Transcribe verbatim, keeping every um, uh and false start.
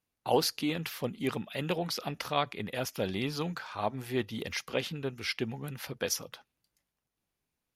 Ausgehend von Ihrem Änderungsantrag in erster Lesung haben wir die entsprechenden Bestimmungen verbessert.